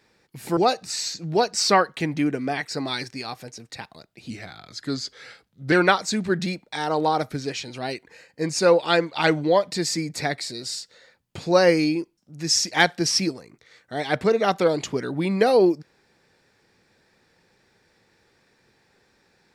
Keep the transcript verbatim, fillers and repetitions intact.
for what, what Sark can do to maximize the offensive talent he has. Because they're not super deep at a lot of positions, right? And so I'm I want to see Texas play this at the ceiling. All right, I put it out there on Twitter. We know